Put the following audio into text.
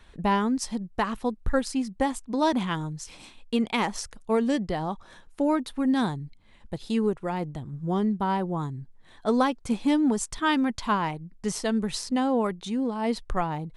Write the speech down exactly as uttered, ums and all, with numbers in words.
Bounds had baffled Percy's best bloodhounds. In Esk or Liddell, fords were none, but he would ride them one by one. Alike to him was time or tide, December snow or July's pride.